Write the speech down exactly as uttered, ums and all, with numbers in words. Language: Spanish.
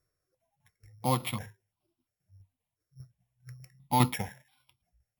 ocho, ocho,